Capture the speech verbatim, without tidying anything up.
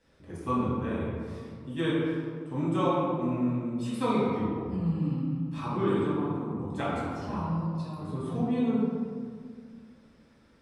됐었는데 이게 점점 음 식성이 바뀌고 음. 밥을 예전만큼 먹지 잘 않잖아요. 안 먹죠. 그래서 네. 소비는